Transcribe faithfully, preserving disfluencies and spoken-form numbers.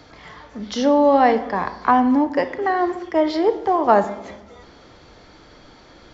джойка а ну ка к нам скажи тост